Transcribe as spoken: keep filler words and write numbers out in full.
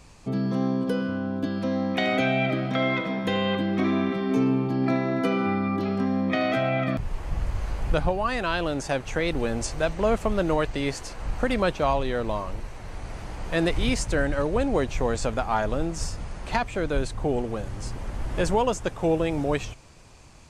The Hawaiian Islands have trade winds that blow from the northeast pretty much all year long. And the eastern or windward shores of the islands capture those cool winds, as well as the cooling moisture